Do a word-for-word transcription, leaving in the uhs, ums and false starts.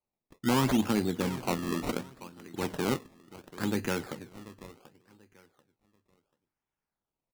Riding home with them on the wake up, and they go home.